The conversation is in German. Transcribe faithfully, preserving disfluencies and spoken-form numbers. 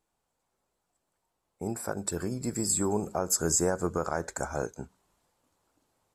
Infanteriedivision als Reserve bereitgehalten.